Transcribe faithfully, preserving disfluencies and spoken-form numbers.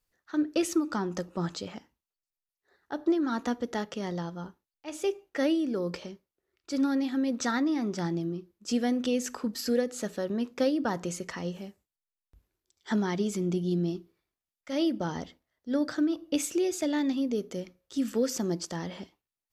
ہم اس مقام تک پہنچے ہیں۔ اپنے ماتا پتا کے علاوہ ایسے کئی لوگ ہیں جنہوں نے ہمیں جانے انجانے میں جیون کے اس خوبصورت سفر میں کئی باتیں سکھائی ہے۔ ہماری زندگی میں کئی بار لوگ ہمیں اس لیے صلاح نہیں دیتے کہ وہ سمجھدار ہے،